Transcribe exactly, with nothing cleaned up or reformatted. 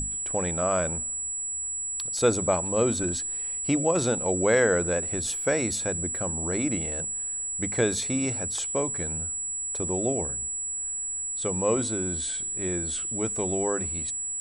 twenty-nine, it says about Moses, he wasn't aware that his face had become radiant because he had spoken to the Lord. So Moses is with the Lord. He's